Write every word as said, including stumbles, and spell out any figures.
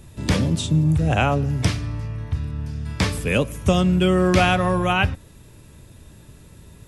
Lonesome Valley, felt thunder right or right.